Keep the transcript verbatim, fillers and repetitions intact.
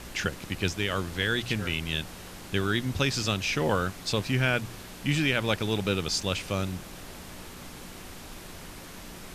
trick because they are very convenient. Sure. There were even places on shore. So if you had, usually you have like a little bit of a slush fund